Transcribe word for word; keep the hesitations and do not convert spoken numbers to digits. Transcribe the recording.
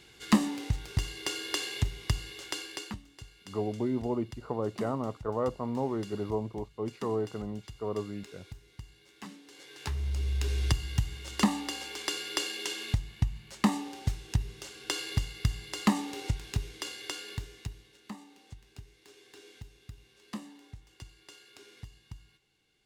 Голубые воды Тихого океана открывают нам новые горизонты устойчивого экономического развития.